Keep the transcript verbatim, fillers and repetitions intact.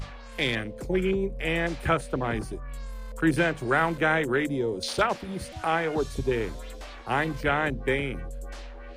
and clean and customize it. Presents Round Guy Radio's Southeast Iowa Today. I'm John Bain.